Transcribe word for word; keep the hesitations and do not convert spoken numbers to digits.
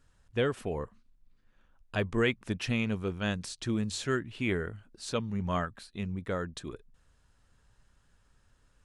Therefore, I break the chain of events to insert here some remarks in regard to it.